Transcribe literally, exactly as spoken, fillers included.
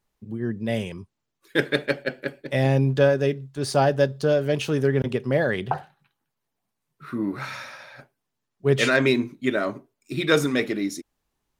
weird name. And uh, they decide that uh, eventually they're going to get married. Who? Which, and I mean, you know, he doesn't make it easy.